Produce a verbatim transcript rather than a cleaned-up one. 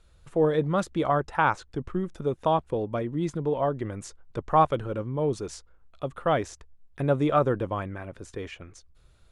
For it must be our task to prove to the thoughtful by reasonable arguments the prophethood of Moses, of Christ, and of the other divine manifestations.